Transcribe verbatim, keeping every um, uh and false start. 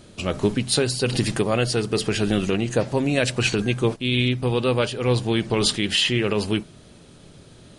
Można kupić, co jest certyfikowane, co jest bezpośrednio od rolnika, pomijać pośredników i powodować rozwój polskiej wsi, rozwój